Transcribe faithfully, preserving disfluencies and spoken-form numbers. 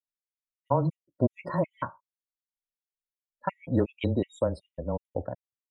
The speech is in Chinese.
然后不会太辣，它有一点点酸的那种口感。